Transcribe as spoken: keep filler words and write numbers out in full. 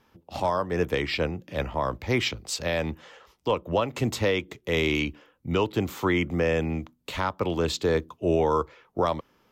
harm innovation and harm patients. And look, one can take a Milton Friedman capitalistic or where I'm